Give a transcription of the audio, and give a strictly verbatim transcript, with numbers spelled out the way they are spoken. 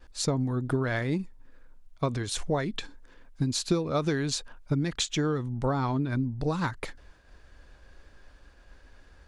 Some were gray, others white, and still others a mixture of brown and black.